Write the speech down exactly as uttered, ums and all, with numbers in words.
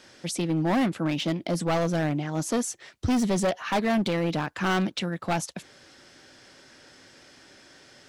Receiving more information as well as our analysis, please visit high ground dairy dot com to request a